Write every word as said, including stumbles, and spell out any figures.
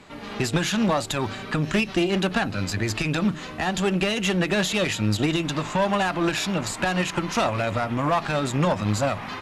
His mission was to complete the independence of his kingdom and to engage in negotiations leading to the formal abolition of Spanish control over Morocco's northern zone.